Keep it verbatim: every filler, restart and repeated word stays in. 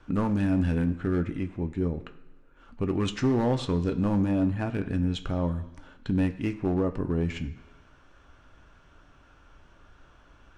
no man had incurred equal guilt. But it was true also that no man had it in his power to make equal reparation.